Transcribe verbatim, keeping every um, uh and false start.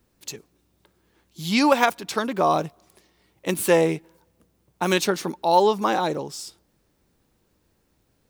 to. You have to turn to God and say, I'm going to turn from all of my idols